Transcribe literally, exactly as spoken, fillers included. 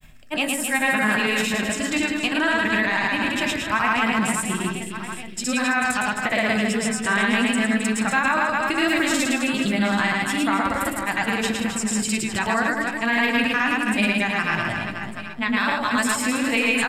Instagram evaluation to in do you have stuff that you use nine to talk about? Feel free to shoot me an email at t roberts at leadership institute dot org and I would be happy to make that happen. Now, on to today's